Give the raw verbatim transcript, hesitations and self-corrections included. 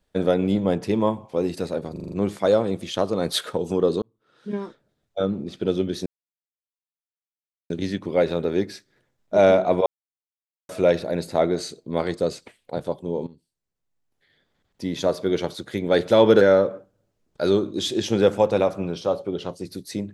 war nie mein Thema, weil ich das einfach null feiere, irgendwie Schaden einzukaufen oder so. Ja. Ähm, ich bin da so ein bisschen risikoreicher unterwegs. Äh, Okay. aber vielleicht eines Tages mache ich das einfach nur, um die Staatsbürgerschaft zu kriegen, weil ich glaube, der, also es ist schon sehr vorteilhaft, eine Staatsbürgerschaft sich zu ziehen.